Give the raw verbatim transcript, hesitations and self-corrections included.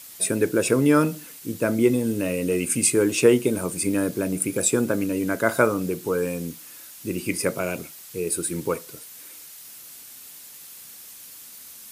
de Playa Unión, y también en el edificio del Sheik, en las oficinas de planificación, también hay una caja donde pueden dirigirse a pagar eh, sus impuestos.